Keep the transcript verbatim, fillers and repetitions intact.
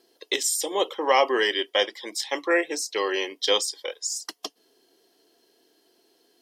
is somewhat corroborated by the contemporary historian Josephus.